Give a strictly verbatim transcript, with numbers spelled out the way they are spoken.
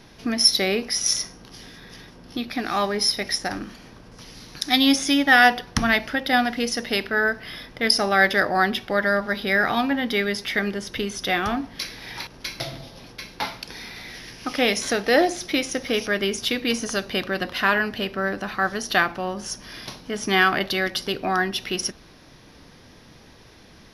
mistakes, you can always fix them. And you see that when I put down the piece of paper, there's a larger orange border over here. All I'm going to do is trim this piece down. Okay, so this piece of paper, these two pieces of paper, the pattern paper, the Harvest Apples, is now adhered to the orange piece of